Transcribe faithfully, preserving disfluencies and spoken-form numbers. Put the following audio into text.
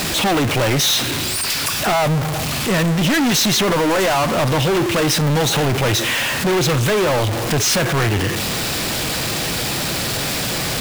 holy place. Um, and here you see sort of a layout of the holy place and the most holy place. There was a veil that separated it.